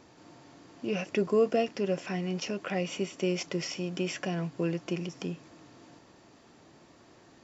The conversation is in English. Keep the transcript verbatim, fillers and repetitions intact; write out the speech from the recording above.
you have to go back to the financial crisis days to see this kind of volatility